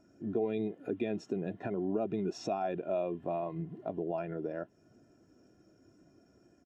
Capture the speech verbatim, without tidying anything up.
going against and, and kind of rubbing the side of, um, of the liner there.